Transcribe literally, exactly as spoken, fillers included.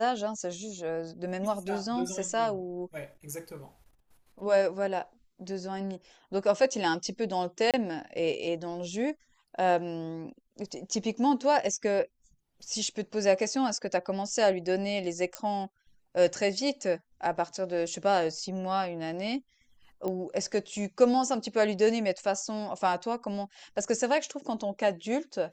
âge, hein, ça juge euh, de Oui, c'est mémoire ça, deux ans, deux ans c'est et ça, demi. ou Ouais, exactement. ouais, voilà, deux ans et demi. Donc en fait, il est un petit peu dans le thème et, et dans le jus. Euh, ty- Typiquement, toi, est-ce que, si je peux te poser la question, est-ce que tu as commencé à lui donner les écrans euh, très vite, à partir de, je sais pas, euh, six mois, une année? Ou est-ce que tu commences un petit peu à lui donner, mais de façon, enfin à toi, comment? Parce que c'est vrai que je trouve qu'en tant qu'adulte,